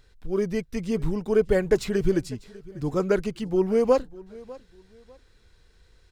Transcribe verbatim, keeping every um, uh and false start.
পরে দেখতে গিয়ে ভুল করে প্যান্টটা ছিঁড়ে ফেলেছি। দোকানদারকে কি বলবো এবার?